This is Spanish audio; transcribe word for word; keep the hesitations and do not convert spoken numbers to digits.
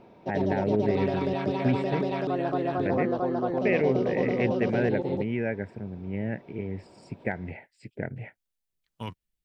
al lado de donde fuiste, ¿vale? Pero eh, el tema de la comida, gastronomía, es, sí cambia, sí cambia.